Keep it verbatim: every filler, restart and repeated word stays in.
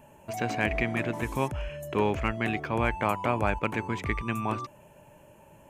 Side के mirror देखो तो फ्रंट में लिखा हुआ है टाटा। वाइपर देखो इसके कितने मस्त